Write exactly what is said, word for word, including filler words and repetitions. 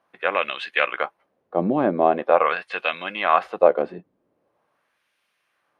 jalanõusid jalga. Ka moemaanid arvasid seda mõni aasta tagasi.